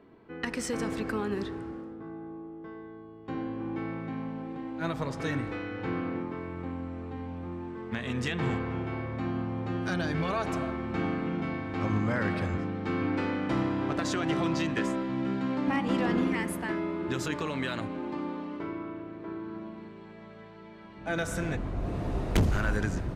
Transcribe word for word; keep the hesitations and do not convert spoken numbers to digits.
Ek is Suid-Afrikaner. أنا فلسطيني. أنا إنديان هو. أنا إماراتي. I'm American. 私は日本人です. من ایرانی هستم. Yo soy colombiano. أنا سني. أنا درزي.